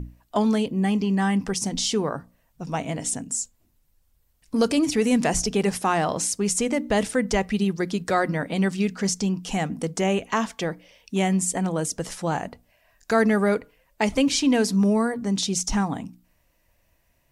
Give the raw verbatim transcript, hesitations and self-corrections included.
only ninety-nine percent sure of my innocence. Looking through the investigative files, we see that Bedford Deputy Ricky Gardner interviewed Christine Kim the day after Jens and Elizabeth fled. Gardner wrote, "I think she knows more than she's telling."